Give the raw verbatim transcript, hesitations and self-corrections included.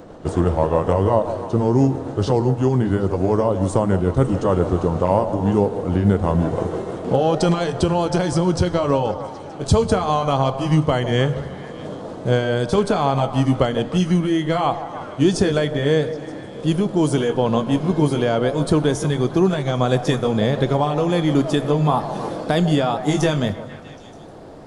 ဆိုတဲ့ဟာကဒါကကျွန်တော်တို့တစ်လျှောက်လုံးပြောနေတဲ့သဘောထားယူဆနဲ့လည်းထပ်တူကြတဲ့အတွက်ကြောင့်ဒါကပို့ပြီးတော့အလေးနဲ့ထားမိပါတယ်။အော်ကျွန်တော်ကျွန်တော်အကြိုက်ဆုံးအချက်ကတော့အချုပ်ချာအာဏာဟာပြည်သူပိုင်တယ်။အဲအချုပ်ချာအာဏာပြည်သူပိုင်တယ်ပြည်သူတွေကရွေးချယ်လိုက်တဲ့ပြည်သူကိုယ်စားလှယ်ပေါ့နော်ပြည်သူကိုယ်စားလှယ်ကပဲအုပ်ချုပ်တဲ့စနစ်ကိုသူတို့နိုင်ငံမှာလည်းကျင့်သုံးတယ်။တကမ္ဘာလုံးလည်းဒီလိုကျင့်သုံးမှတိုင်းပြည်ကအေးချမ်းမယ်